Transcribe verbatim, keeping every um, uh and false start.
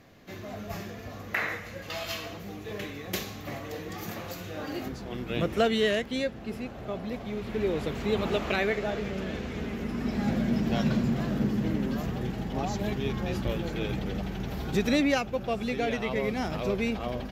मतलब ये है कि ये किसी पब्लिक यूज के लिए हो सकती है, मतलब प्राइवेट गाड़ी नहीं है। जितनी भी आपको पब्लिक गाड़ी दिखेगी ना, जो भी